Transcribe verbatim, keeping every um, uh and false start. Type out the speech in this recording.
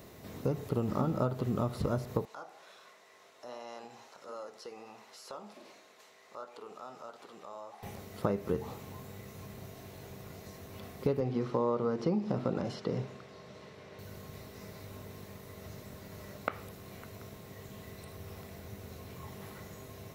back, turn on or turn off source pop-up, and uh, change sound or turn on or turn off vibrate. Okay, thank you for watching. Have a nice day.